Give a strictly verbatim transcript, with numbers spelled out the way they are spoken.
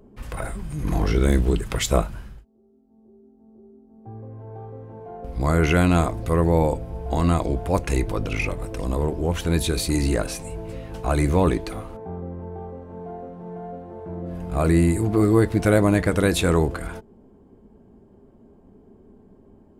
Pa može da mi bude, pa šta? Moja žena, prvo, ona u potaji podržava to, ona uopšte neće da se izjasni, ali voli to. Ali uvijek mi treba neka treća ruka.